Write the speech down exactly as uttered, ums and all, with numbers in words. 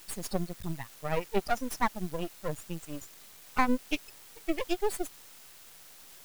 system to come back, right? It doesn't stop and wait for a species. Um, it, it, the ecosystem